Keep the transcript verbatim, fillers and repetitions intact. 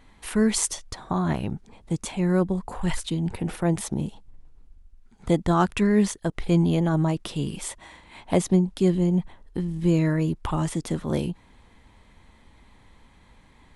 first time the terrible question confronts me. The doctor's opinion on my case has been given very positively.